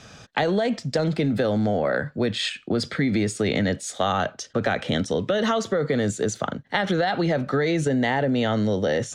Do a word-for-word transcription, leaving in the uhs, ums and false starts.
I liked Duncanville more, which was previously in its slot, but got canceled. But Housebroken is, is fun. After that, we have Grey's Anatomy on the list.